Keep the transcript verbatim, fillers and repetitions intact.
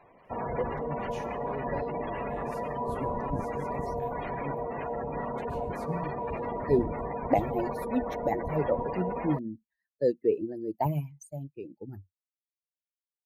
Thì bạn hãy switch, bạn thay đổi cái góc nhìn từ chuyện là người ta sang chuyện của mình.